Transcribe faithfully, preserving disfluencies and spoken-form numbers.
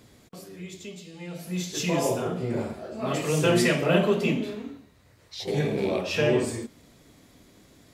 Triste, triste, Nós perguntamos se é branco ou tinto. Cheio. Cheio.